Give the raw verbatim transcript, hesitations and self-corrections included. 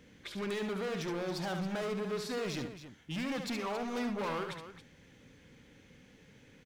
when individuals have made a decision. Unity only works